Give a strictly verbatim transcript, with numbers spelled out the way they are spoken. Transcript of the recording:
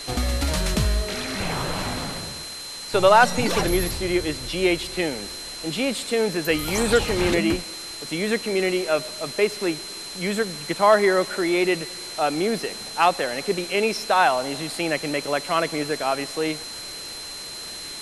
So the last piece of the Music Studio is G H Tunes. And G H Tunes is a user community. It's a user community of, of basically user Guitar Hero created uh, music out there. And it could be any style. And as you've seen, I can make electronic music, obviously.